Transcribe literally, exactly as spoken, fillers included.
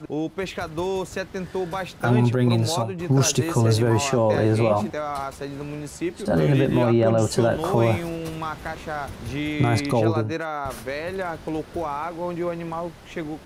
O pescador se atentou bastante para o modo de trazer esse animal até a gente, até a sede do município. Ele acondicionou em uma caixa de geladeira velha, colocou a água onde o animal chegou